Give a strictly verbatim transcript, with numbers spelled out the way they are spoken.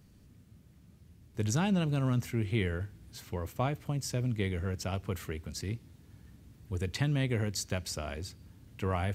The design that I'm going to run through here is for a five point seven gigahertz output frequency with a ten megahertz step size derived